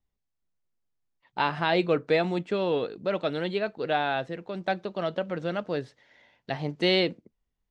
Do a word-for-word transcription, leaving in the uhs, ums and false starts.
Ajá, y golpea mucho. Bueno, cuando uno llega a hacer contacto con otra persona, pues la gente.